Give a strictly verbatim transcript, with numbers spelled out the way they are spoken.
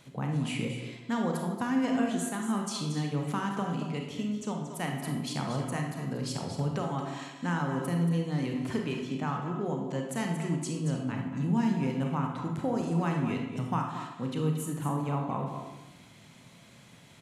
管理学。那我从八月二十三号起呢，有发动一个听众赞助、小额赞助的小活动哦。那我在那边呢有特别提到，如果我们的赞助金额满一万元的话，突破一万元的话，我就会自掏腰包